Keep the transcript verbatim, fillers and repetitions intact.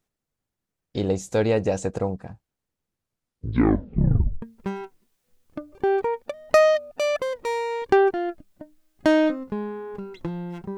y la historia ya se trunca.